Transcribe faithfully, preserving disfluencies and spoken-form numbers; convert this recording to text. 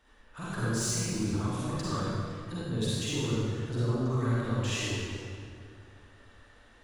How come saving you half my time and most children as an old grand old shoe?